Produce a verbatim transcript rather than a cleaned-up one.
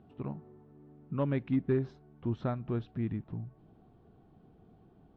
no me quites tu Santo Espíritu.